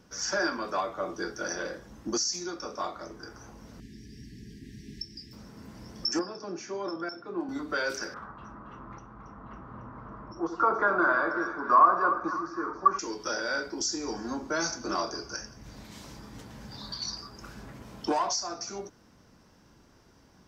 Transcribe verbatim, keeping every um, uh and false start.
फहम अदा कर देता है, बसीरत अता कर देता है। जोनाथन शोर अमेरिकन होम्योपैथ है, उसका कहना है कि खुदा जब किसी से खुश होता है तो उसे होम्योपैथ बना देता है। तो आप साथियों